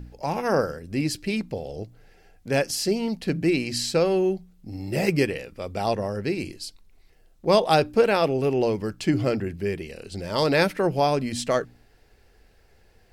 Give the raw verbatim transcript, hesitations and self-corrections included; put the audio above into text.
are these people that seem to be so negative about R Vs? Well, I put out a little over two hundred videos now, and after a while you start